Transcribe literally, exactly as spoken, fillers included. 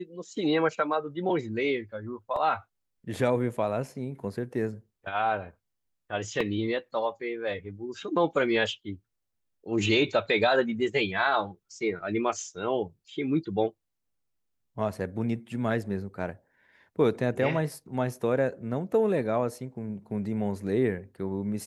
no cinema chamado Demon Slayer, já ouviu falar? Já ouvi falar, sim, com certeza. Cara, cara, esse anime é top, hein, velho? Revolucionou pra mim, acho que o jeito, a pegada de desenhar, assim, a animação, achei muito bom, Nossa, é bonito demais mesmo, cara. Pô, eu tenho até uma, né? his- uma história não tão legal assim com, com Demon Slayer, que eu me